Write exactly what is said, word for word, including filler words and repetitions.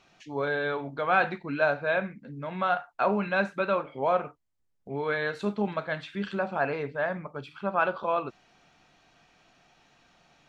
و- والجماعه دي كلها، فاهم ان هم اول ناس بداوا الحوار، وصوتهم ما كانش فيه خلاف عليه، فاهم، ما كانش فيه خلاف عليه خالص.